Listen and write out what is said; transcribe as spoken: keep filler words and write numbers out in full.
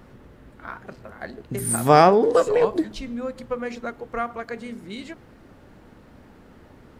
Caralho, Vala, só vinte mil aqui pra me ajudar a comprar uma placa de vídeo.